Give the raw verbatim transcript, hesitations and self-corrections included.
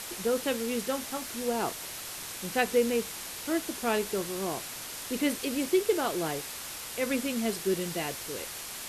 those type of reviews don't help you out. In fact, they may hurt the product overall. Because if you think about life, everything has good and bad to it.